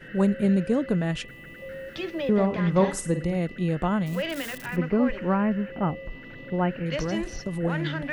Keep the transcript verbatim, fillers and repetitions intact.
When in the Gilgamesh, Give me hero the invokes the dead Eabani, Wait a minute, I'm the recording. Ghost rises up like a Distance breath of wind.